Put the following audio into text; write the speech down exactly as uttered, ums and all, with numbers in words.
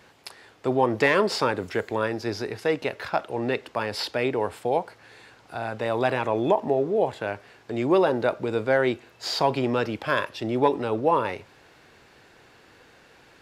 The one downside of drip lines is that if they get cut or nicked by a spade or a fork, uh, they'll let out a lot more water, and you will end up with a very soggy, muddy patch, and you won't know why.